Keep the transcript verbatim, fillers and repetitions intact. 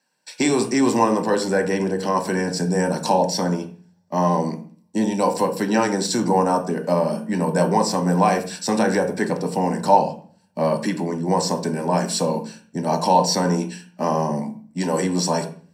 he was he was one of the persons that gave me the confidence. And then I called Sonny. Um, and, you know, for, for youngins, too, going out there, uh, you know, that want something in life, sometimes you have to pick up the phone and call uh, people when you want something in life. So, you know, I called Sonny. Um, you know, he was like,